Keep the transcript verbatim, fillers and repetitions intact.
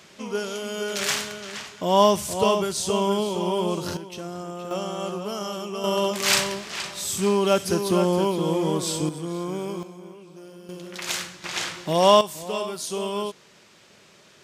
آفتاب سرخ کربلا صورت تو سوزونده. آفتاب سرخ